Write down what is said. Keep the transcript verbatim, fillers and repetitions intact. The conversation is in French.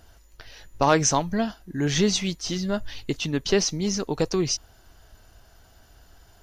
Par exemple, le jésuitisme est une pièce mise au catholicisme.